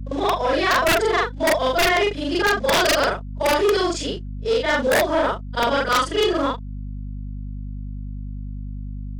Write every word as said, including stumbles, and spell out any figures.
ମୋ ଅଳିଆ ଆବର୍ଜନା ମୋ ଅଗଣାରେ ଫିଙ୍ଗିବା ବନ୍ଦ କର। କହିଦଉଛି, ଏଇଟା ମୋ ଘର, ତମ ଡଷ୍ଟବିନ୍ ନୁହଁ।